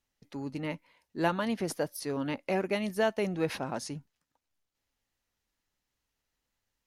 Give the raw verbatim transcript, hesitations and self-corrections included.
La manifestazione è organizzata in due fasi.